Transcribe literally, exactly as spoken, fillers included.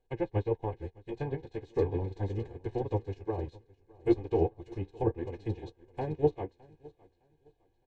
I dressed myself quietly, intending to take a stroll along the Tanganyika before the dogfish should rise, opened the door, which creaked horribly on its hinges, and was out.